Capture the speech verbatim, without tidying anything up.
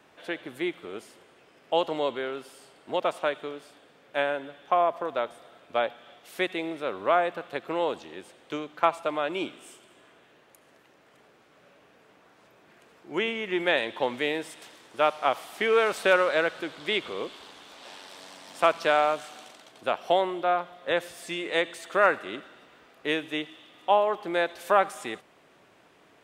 electric vehicles, automobiles, motorcycles, and power products by fitting the right technologies to customer needs. We remain convinced that a fuel cell electric vehicle, such as the Honda F C X Clarity, is the ultimate flagship